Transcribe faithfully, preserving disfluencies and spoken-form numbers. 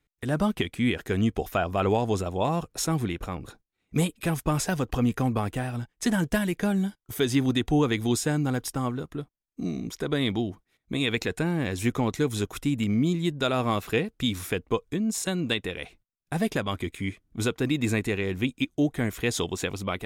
La Banque Q est reconnue pour faire valoir vos avoirs sans vous les prendre. Mais quand vous pensez à votre premier compte bancaire, tu sais, dans le temps à l'école, là, vous faisiez vos dépôts avec vos scènes dans la petite enveloppe. Là. Hum, c'était bien beau. Mais avec le temps, ce vieux compte-là vous a coûté des milliers de dollars en frais, puis vous ne faites pas une scène d'intérêt. Avec la Banque Q, vous obtenez des intérêts élevés et aucun frais sur vos services bancaires.